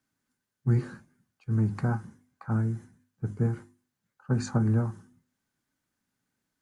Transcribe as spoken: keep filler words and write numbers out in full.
Wych, Jamaica, cau, pupur, croeshoelio.